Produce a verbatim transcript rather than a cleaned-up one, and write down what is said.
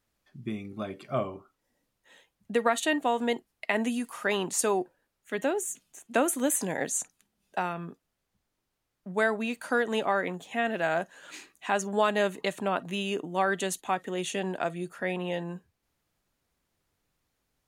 being like, oh. The Russia involvement and the Ukraine. So for those those listeners, um, where we currently are in Canada has one of, if not the largest population of Ukrainian